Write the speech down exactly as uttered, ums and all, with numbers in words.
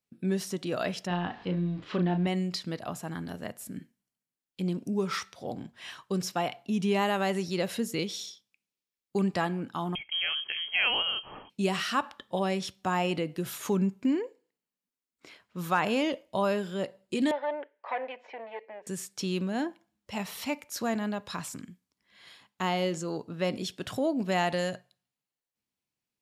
müsstet ihr euch da im Fundament mit auseinandersetzen. In dem Ursprung. Und zwar idealerweise jeder für sich. Und dann auch noch. Ihr habt euch beide gefunden, weil eure inneren konditionierten Systeme perfekt zueinander passen. Also, wenn ich betrogen werde,